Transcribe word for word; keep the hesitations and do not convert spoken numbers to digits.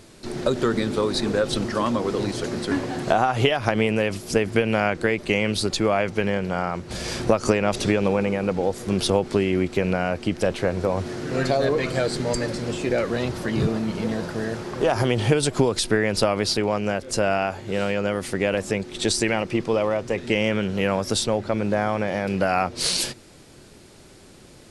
Outdoor games always seem to have some drama where the Leafs are concerned. Uh, yeah, I mean, they've they've been uh, great games, the two I've been in. Um, luckily enough to be on the winning end of both of them, so hopefully we can uh, keep that trend going. What was that big house moment in the shootout rink for you in, in your career? Yeah, I mean, it was a cool experience, obviously one that uh, you know, you'll never forget. I think just the amount of people that were at that game, and you know, with the snow coming down, and uh,